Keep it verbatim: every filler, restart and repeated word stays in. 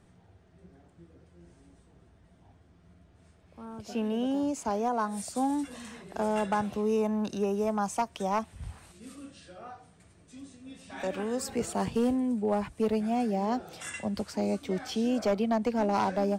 Sini saya langsung uh, bantuin Yeye masak ya. Terus pisahin buah pirnya ya untuk saya cuci. Jadi nanti kalau ada yang